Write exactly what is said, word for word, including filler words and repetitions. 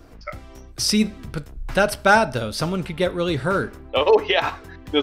So. See, but that's bad though. Someone could get really hurt. Oh yeah. The